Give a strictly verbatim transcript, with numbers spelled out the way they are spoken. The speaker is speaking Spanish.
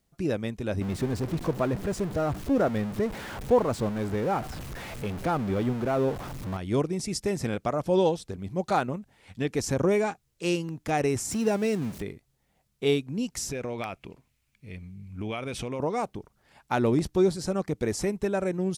rápidamente las dimisiones episcopales presentadas puramente por razones de edad. En cambio, hay un grado mayor de insistencia en el párrafo dos del mismo canon, en el que se ruega encarecidamente, ignixe rogatur, en lugar de solo rogatur, al obispo diocesano que presente la renuncia